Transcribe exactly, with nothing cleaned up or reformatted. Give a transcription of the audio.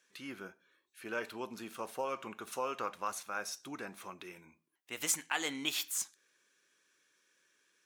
Tive, vielleicht wurden sie verfolgt und gefoltert. Was weißt du denn von denen? Wir wissen alle nichts.